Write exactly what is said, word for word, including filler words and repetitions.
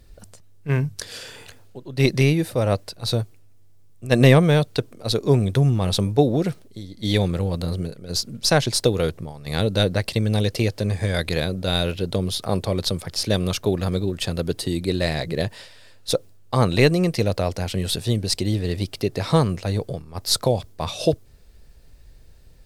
Mm. Och det, det är ju för att alltså, när, när jag möter alltså, ungdomar som bor i, i områden med, med särskilt stora utmaningar, där, där kriminaliteten är högre, där de, antalet som faktiskt lämnar skolan med godkända betyg är lägre. Så anledningen till att allt det här som Josefin beskriver är viktigt, det handlar ju om att skapa hopp